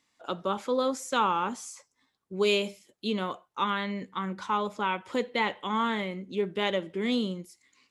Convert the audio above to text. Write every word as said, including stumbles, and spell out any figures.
a buffalo sauce with, you know, on, on cauliflower, put that on your bed of greens.